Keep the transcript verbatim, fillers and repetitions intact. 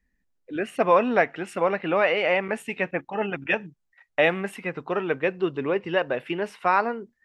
لسه بقول لك لسه بقول لك اللي هو ايه، ايام ميسي كانت الكرة اللي بجد. ايام ميسي كانت الكرة اللي بجد، ودلوقتي لا، بقى في ناس فعلا